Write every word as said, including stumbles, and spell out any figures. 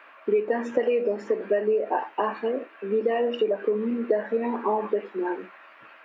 Il est installé dans cette vallée à Arey, village de la commune d'Arriens-en-Breffnal.